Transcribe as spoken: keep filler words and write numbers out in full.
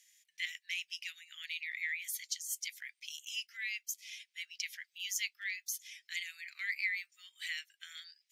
that may be going on in your area, such as different P E groups, maybe different music groups. I know in our area we'll have um,